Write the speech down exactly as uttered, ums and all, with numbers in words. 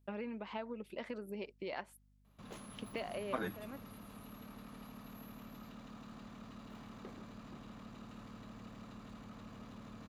شهرين بحاول وفي الاخر زهقت يأست. كتاب إيه عليك. كلمات.